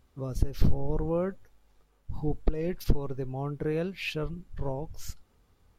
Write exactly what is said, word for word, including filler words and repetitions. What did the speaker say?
was a forward who played for the Montreal Shamrocks.